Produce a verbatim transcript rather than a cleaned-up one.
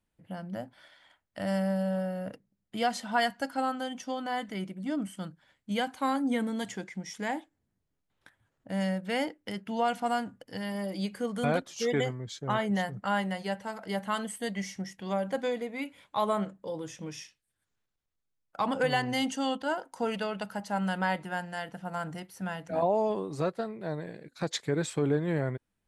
depremde. Ee, yaş hayatta kalanların çoğu neredeydi biliyor musun? Yatağın yanına çökmüşler. Ee, ve e, duvar falan e, yıkıldığında Hayat üçgeni böyle mi şey aynen yapmışlar? aynen yata yatağın üstüne düşmüş duvarda böyle bir alan oluşmuş. Ama Hmm. ölenlerin çoğu da koridorda kaçanlar merdivenlerde falan da hepsi Ya merdiven. o zaten yani kaç kere söyleniyor yani.